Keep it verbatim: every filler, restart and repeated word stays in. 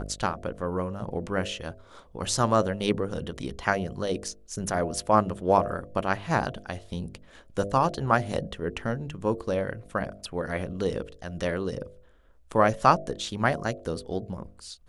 stop at Verona or Brescia or some other neighborhood of the Italian lakes, since I was fond of water, but I had, I think, the thought in my head to return to Vauclaire in France, where I had lived and there live, for I thought that she might like those old monks.